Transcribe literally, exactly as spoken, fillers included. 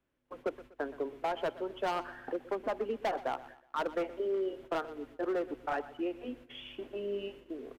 întâmpla și atunci responsabilitatea ar veni la Ministerul Educației și